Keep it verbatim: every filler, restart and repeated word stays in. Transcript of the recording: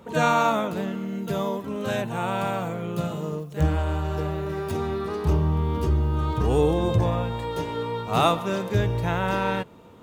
Darling, don't let our love die. Oh, what of the good times